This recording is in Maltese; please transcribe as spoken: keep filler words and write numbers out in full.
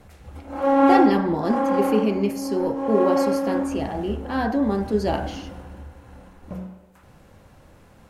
Dan l-ammont li fih innifsu huwa sostanzjali għadu ma ntużax.